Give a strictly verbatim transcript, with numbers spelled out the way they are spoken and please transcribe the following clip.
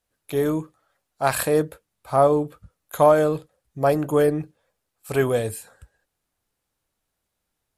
Gyw, achub, pawb, coel, maen gwyn, friwydd.